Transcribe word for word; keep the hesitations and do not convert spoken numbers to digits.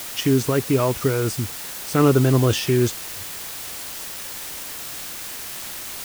shoes like the Ultras and some of the minimalist shoes.